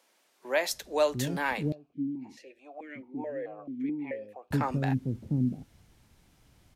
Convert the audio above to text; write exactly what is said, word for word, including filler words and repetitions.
Rest well tonight, as if you were a warrior preparing for combat.